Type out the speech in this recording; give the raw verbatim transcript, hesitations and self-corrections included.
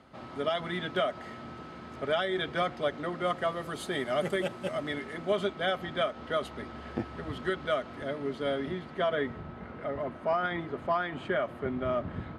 that I would eat a duck. But I ate a duck like no duck I've ever seen. I think, I mean, it wasn't Daffy Duck, trust me. It was good duck. It was, uh, he's got a, a, a fine, he's a fine chef. And uh,